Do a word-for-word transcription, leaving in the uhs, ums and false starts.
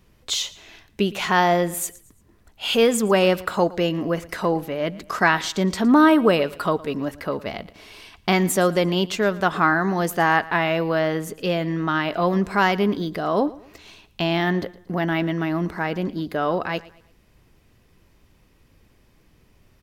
because his way of coping with COVID crashed into my way of coping with COVID. And so the nature of the harm was that I was in my own pride and ego. And when I'm in my own pride and ego, I